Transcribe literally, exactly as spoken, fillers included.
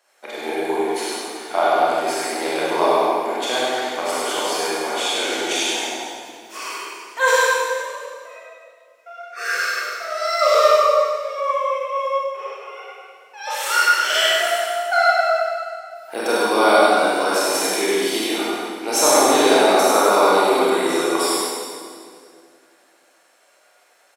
Тренируется. Однако, если нет главного плеча, послышался это почти женщины. Это была одноклассница Кёри Хидо. На самом деле она страдала не только из-за просто